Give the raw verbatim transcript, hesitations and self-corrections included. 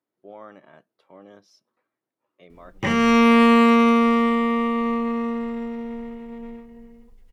Born at Tournus, a market.